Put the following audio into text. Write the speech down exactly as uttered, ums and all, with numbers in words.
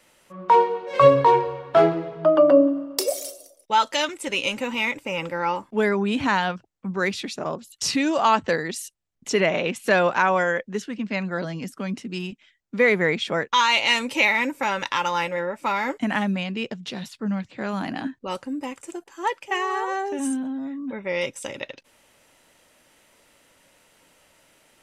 Welcome to the Incoherent Fangirl, where we have, brace yourselves, two authors today. So our This Week in Fangirling is going to be very, very short. I am Karen from Adeline River Farm. And I'm Mandy of Jasper, North Carolina. Welcome back to the podcast. Welcome. We're very excited.